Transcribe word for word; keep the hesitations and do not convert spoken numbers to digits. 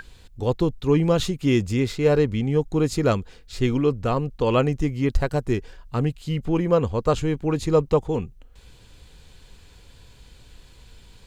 গত ত্রৈমাসিকে যে শেয়ারে বিনিয়োগ করেছিলাম সেগুলোর দাম তলানিতে গিয়ে ঠেকাতে আমি কী পরিমাণ হতাশ হয়ে পড়েছিলাম তখন!